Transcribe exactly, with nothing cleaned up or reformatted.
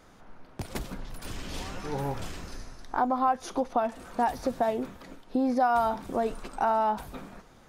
Oh. I'm a hard scopper, that's the thing. He's a, like, a